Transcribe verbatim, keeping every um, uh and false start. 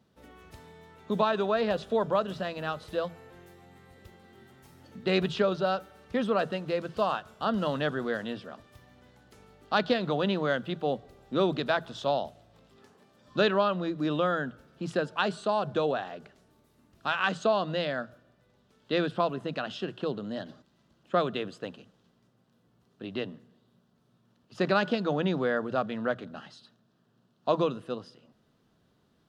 who, by the way, has four brothers hanging out still. David shows up. Here's what I think David thought. I'm known everywhere in Israel. I can't go anywhere and people, oh, get back to Saul. Later on, we, we learned, he says, I saw Doeg. I, I saw him there. David's probably thinking, I should have killed him then. That's probably what David's thinking. But he didn't. He said, I can't go anywhere without being recognized. I'll go to the Philistine.